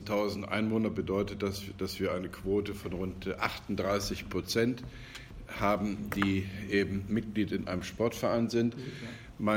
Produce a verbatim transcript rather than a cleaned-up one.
tausend Einwohner bedeutet das, dass wir eine Quote von rund achtunddreißig Prozent haben, die eben Mitglied in einem Sportverein sind.